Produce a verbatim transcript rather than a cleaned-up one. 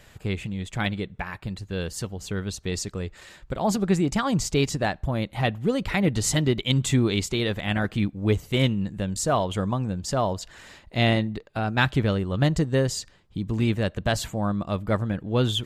He was trying to get back into the civil service, basically, but also because the Italian states at that point had really kind of descended into a state of anarchy within themselves or among themselves. And uh, Machiavelli lamented this. He believed that the best form of government was